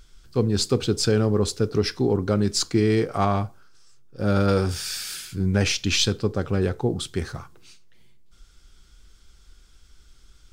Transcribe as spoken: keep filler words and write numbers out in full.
To město přece jenom roste trošku organicky a než když se to takhle jako uspěchá.